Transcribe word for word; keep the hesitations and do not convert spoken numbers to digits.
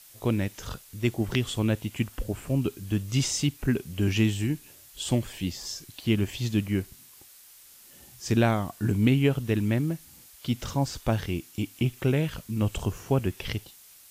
connaître, découvrir son attitude profonde de disciple de Jésus, son Fils, qui est le Fils de Dieu. C'est là le meilleur d'elle-même qui transparaît et éclaire notre foi de chrétien.